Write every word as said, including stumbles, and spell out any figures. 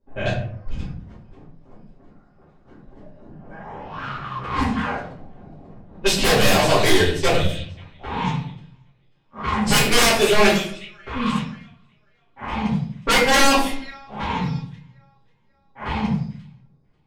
Just kill me, I'll fuck here. Kill me. Take me off the joint. Break me off.